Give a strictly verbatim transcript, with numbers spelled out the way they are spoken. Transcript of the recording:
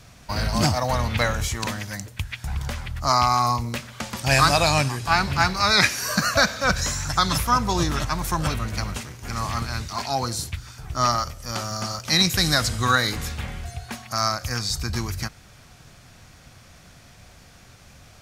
I don't, no. I don't want to embarrass you or anything. Um, I am I'm, not a hundred. I'm I'm I'm a firm believer. I'm a firm believer in chemistry. You know, I'm, and always uh, uh, anything that's great uh, is to do with chemistry.